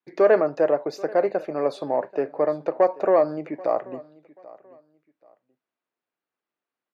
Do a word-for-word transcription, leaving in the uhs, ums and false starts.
Vittore manterrà questa carica fino alla sua morte, quarantaquattro anni più tardi.